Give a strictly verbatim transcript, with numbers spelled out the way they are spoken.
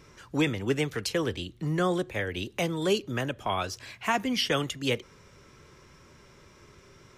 Women with infertility, nulliparity, and late menopause have been shown to be at